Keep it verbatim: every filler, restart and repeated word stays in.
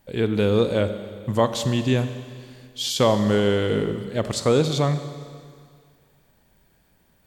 er lavet af Vox Media, som øh, er på tredje sæson.